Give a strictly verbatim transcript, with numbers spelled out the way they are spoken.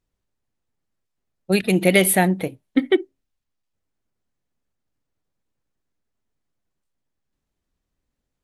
Uy, qué interesante.